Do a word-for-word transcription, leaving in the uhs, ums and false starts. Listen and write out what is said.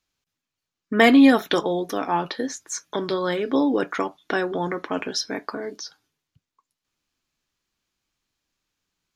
Many of the older artists on the label were dropped by Warner Brothers Records.